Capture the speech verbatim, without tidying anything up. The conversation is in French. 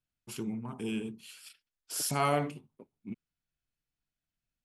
ce moment est sale.